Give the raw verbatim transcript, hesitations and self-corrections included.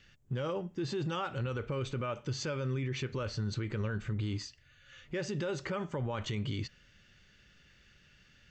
No, this is not another post about the seven leadership lessons we can learn from geese. Yes, it does come from watching geese.